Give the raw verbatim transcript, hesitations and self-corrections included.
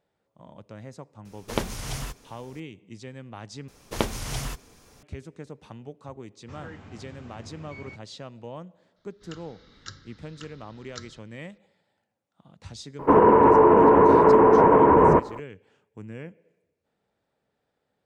어, 어떤 해석 방법을 바울이 이제는 마지막 계속해서 반복하고 있지만 이제는 마지막으로 다시 한번 끝으로 이 편지를 마무리하기 전에 어, 다시금 반복해서 가장 중요한 메시지를 오늘